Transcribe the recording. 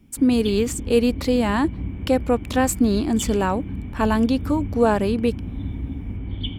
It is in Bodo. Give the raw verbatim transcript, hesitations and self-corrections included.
मेरिस एरिथ्रेईआ केप्रबट्रासनि ओनसोलाव फालांगिखौ गुवारै बेखेवदोंमोन।